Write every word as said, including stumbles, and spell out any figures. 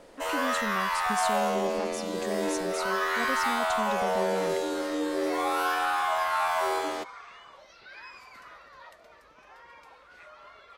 After these remarks concerning the effects of the dream sensor, let us now turn to the blue light.